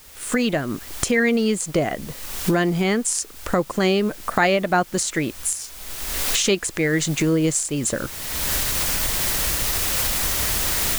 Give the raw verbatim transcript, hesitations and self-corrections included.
Freedom, tyranny's dead. Run hence, proclaim, cry it about the streets. Shakespeare's Julius Caesar.